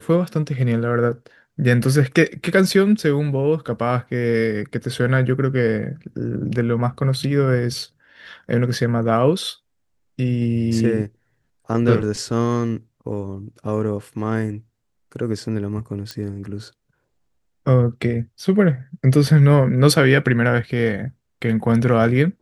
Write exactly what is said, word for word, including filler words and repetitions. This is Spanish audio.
Fue bastante genial, la verdad. Y entonces, ¿qué, qué canción, según vos, capaz que, que te suena? Yo creo que de lo más conocido es, hay uno que se llama Daos y... Sí, Under the Sun o Out of Mind, creo que son de los más conocidos incluso. Ok, súper. Entonces no, no sabía primera vez que, que encuentro a alguien.